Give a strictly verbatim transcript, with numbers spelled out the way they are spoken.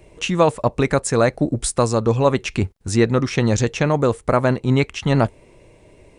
Číval v aplikaci léku Upstaza do hlavičky. Zjednodušeně řečeno byl vpraven injekčně na